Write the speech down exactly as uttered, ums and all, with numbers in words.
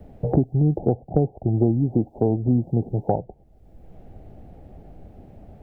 Techniques of testing were used for these machine swaps.